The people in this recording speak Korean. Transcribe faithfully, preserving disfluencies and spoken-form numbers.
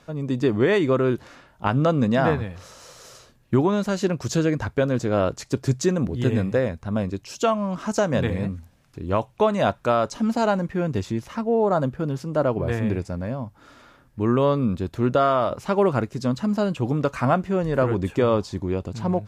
근데 이제 왜 이거를 안 넣느냐? 네네. 요거는 사실은 구체적인 답변을 제가 직접 듣지는 못했는데 예. 다만 이제 추정하자면은 네. 여건이 아까 참사라는 표현 대신 사고라는 표현을 쓴다라고 네. 말씀드렸잖아요. 물론 이제 둘 다 사고를 가리키지만 참사는 조금 더 강한 표현이라고 그렇죠. 느껴지고요. 더 참혹